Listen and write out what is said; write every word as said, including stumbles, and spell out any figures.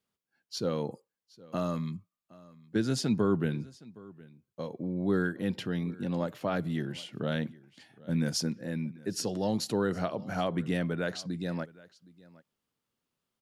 So, um, business and bourbon, uh, we're entering, you know, like five years, right? In this, and, and it's a long story of how, how it began, but it actually began like